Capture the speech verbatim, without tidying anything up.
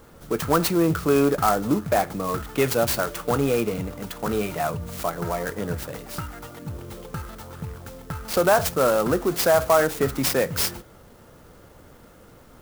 which once you include our loopback mode gives us our twenty-eight in and twenty-eight out FireWire interface. So that's the Liquid Sapphire fifty-six.